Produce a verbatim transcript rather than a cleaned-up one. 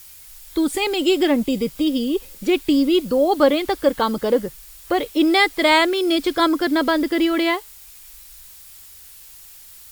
तुसें मिगी गरंटी दित्ती ही जे टीवी दो ब'रें तक्कर कम्म करग पर इ'न्नै त्रै म्हीनें च कम्म करना बंद करी ओड़ेआ ऐ!